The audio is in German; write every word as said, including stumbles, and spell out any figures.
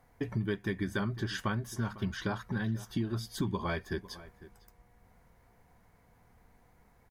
Selten wird der gesamte Schwanz nach dem Schlachten eines Tieres zubereitet.